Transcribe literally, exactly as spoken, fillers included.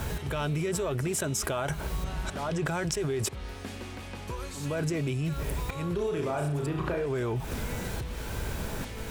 गांधीअ जो अग्नि संस्कार राजघाट जे वेझो नवंबर जे ॾींहुं हिंदू रिवाज मूजिब कयो वियो।